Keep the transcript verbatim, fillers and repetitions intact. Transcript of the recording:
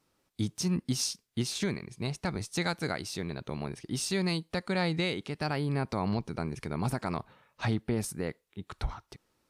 いち、いち、いっしゅうねんですね。多分しちがつがいっしゅうねんだと思うんですけど、いっしゅうねん行ったくらいで行けたらいいなとは思ってたんですけど、まさかのハイペースで行くとはっていう。